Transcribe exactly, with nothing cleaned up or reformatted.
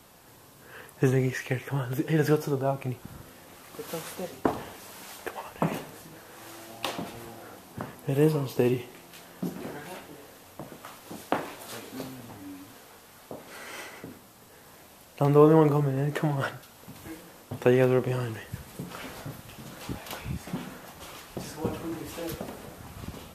This nigga's scared. Come on. Hey, let's go to the balcony. It's unsteady. Come on, nigga. It is unsteady. I'm the only one coming in. Come on. I thought you guys were behind me.